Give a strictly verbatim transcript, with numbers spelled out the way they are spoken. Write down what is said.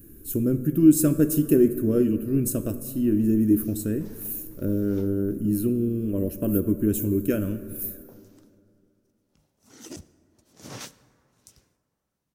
Ils sont même plutôt sympathiques avec toi, ils ont toujours une sympathie vis-à-vis des Français. Euh, ils ont, alors je parle de la population locale, hein,